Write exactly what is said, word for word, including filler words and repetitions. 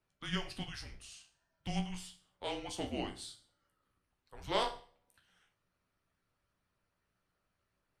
Leiamos todos juntos. Todos a uma só voz. Vamos lá?